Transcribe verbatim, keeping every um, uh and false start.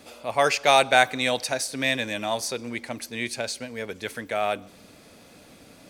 a harsh God back in the Old Testament, and then all of a sudden we come to the New Testament, we have a different God.